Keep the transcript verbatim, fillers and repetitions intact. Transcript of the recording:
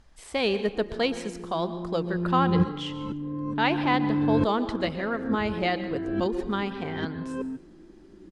Say that the place is called Clover Cottage. I had to hold on to the hair of my head with both my hands.